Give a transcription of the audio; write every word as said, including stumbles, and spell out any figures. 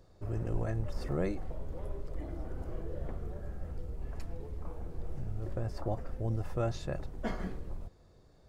Window N three. And we both won the first set.